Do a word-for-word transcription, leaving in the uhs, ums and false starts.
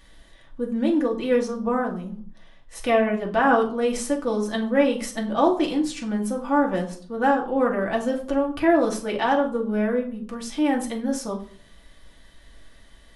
with mingled ears of barley. Scattered about lay sickles and rakes and all the instruments of harvest, without order, as if thrown carelessly out of the wary reaper's hands in the soul.